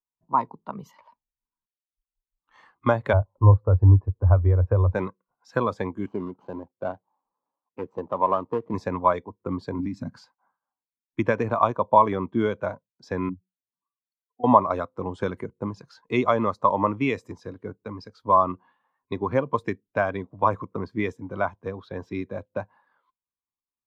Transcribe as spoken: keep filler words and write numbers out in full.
vaikuttamiselle. Mä ehkä nostaisin itse tähän vielä sellaisen, sellaisen kysymyksen, että, että sen tavallaan teknisen vaikuttamisen lisäksi pitää tehdä aika paljon työtä sen oman ajattelun selkeyttämiseksi. Ei ainoastaan oman viestin selkeyttämiseksi, vaan niin kuin helposti tämä niin kuin vaikuttamisviestintä lähtee usein siitä, että